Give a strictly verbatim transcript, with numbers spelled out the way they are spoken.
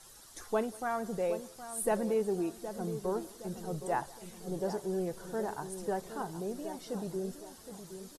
twenty-four hours a day, seven days a week, from birth until death. And it doesn't really occur to us to be like, huh, maybe I should be doing something.